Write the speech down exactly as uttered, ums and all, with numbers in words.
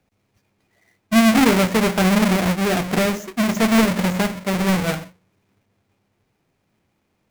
Ningú de la seva família havia après ni sabia traçar per l'error.